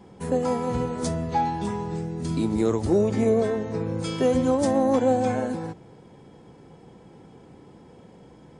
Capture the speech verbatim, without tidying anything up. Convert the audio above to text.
Y mi orgullo te llora.